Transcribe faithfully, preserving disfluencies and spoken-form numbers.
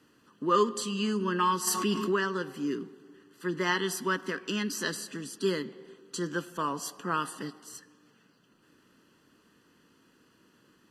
Woe to you when all speak well of you, for that is what their ancestors did to the false prophets.